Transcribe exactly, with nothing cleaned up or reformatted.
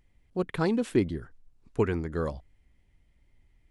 "What kind of figure?" put in the girl.